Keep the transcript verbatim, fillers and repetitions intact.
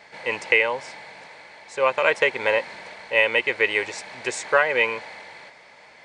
entails. So I thought I'd take a minute and make a video just describing